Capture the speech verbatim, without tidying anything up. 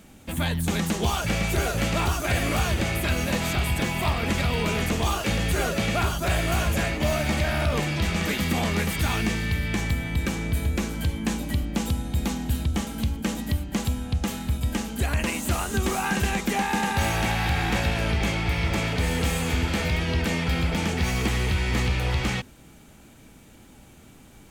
Fence into one, two, up and run. Still it's just too far to go. Into one, two, up and run. Ten more to go before it's done. Danny's on the run again.